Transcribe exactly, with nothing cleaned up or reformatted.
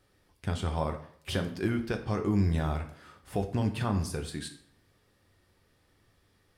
Kanske har klämt ut ett par ungar, fått någon cancercyst